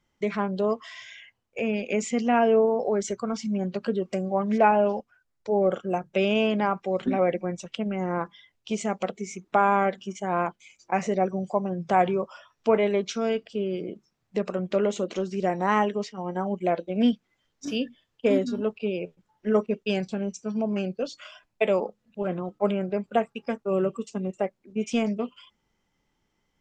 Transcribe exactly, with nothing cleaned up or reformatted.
dejando eh, ese lado o ese conocimiento que yo tengo a un lado por la pena, por la vergüenza que me da quizá participar, quizá hacer algún comentario, por el hecho de que de pronto los otros dirán algo, se van a burlar de mí, ¿sí? Que eso es Ujú. lo que, lo que pienso en estos momentos, pero bueno, poniendo en práctica todo lo que usted me está diciendo,